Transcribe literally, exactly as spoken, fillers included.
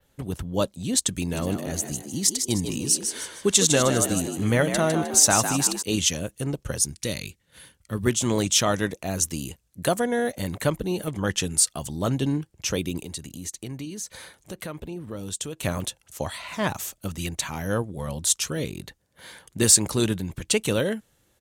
with what used to be known as the East Indies, which is known as the Maritime Southeast Asia in the present day. Originally chartered as the Governor and Company of Merchants of London trading into the East Indies, the company rose to account for half of the entire world's trade. This included, in particular,